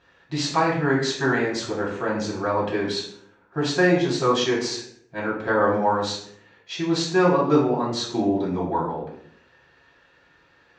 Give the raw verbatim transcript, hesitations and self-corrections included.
Despite her experience with her friends and relatives, her stage associates, and her paramours, she was still a little unschooled in the world.